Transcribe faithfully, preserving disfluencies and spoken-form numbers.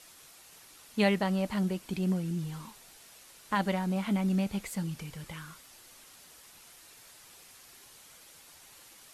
열방의 방백들이 모이며 아브라함의 하나님의 백성이 되도다.